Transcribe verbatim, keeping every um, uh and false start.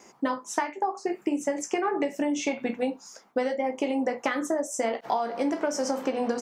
Now, cytotoxic T cells cannot differentiate between whether they are killing the cancerous cell or in the process of killing those